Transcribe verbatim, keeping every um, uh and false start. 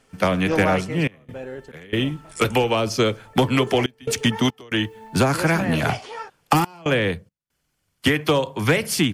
momentálne teraz nie. Hej, lebo vás možno politickí tutori zachránia. Ale tieto veci